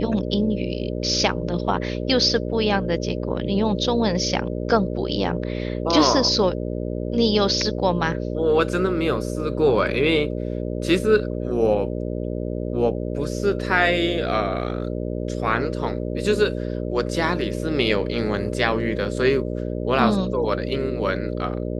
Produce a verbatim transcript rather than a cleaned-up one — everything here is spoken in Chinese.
用英语想的话又是不一样的结果，你用中文想更不一样。哦、就是说你有试过吗？我我真的没有试过，因为其实我我不是太呃传统，也就是我家里是没有英文教育的，所以我老实说我的英文、嗯、呃